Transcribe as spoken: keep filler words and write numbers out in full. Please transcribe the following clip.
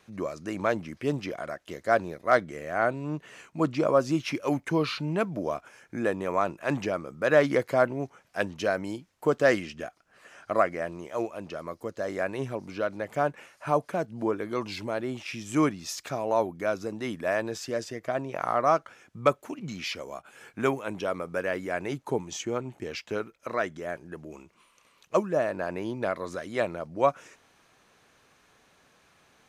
دوازدەی مانگی پێنجی عراقیەکانی ڕاگەیان وە جیاوازیەکی ئەو تۆش نەبووە لە نێوان ئەنجامە بەراییەکان و ئەنجامی کۆتاییشدا. ڕاگەیانی ئەو ئەنجامە کۆتاییانەی هەڵبژاردنەکان هاوکات بووە لەگەڵ ژمارەیەکی زۆری سکاڵا و گازەندەی لایەنە سیاسیەکانی عێراق بە کوردیشەوە لەو ئەنجامە بەراییانەی کۆمیسیۆن پێشتر ڕاگەیاندبوون. ئەو لایەنانەی ناڕەزاییان هەبووە